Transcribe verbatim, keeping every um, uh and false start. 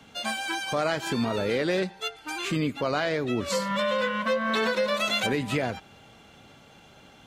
Horațiu Mălăele și Nicolae Urs. Regiat.